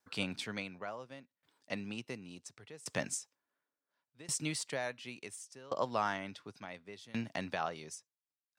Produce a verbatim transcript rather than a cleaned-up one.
working to remain relevant and meet the needs of participants. This new strategy is still aligned with my vision and values.